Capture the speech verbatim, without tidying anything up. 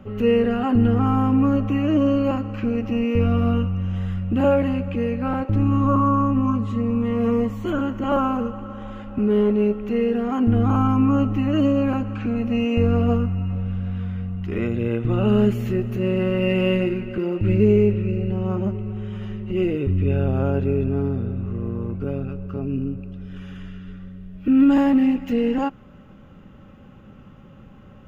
तेरा नाम दिल रख दिया, धड़केगा तू मुझ में सदा। मैंने तेरा नाम दिल रख दिया, तेरे वास्ते कभी भी ना ये प्यार ना होगा कम। मैंने तेरा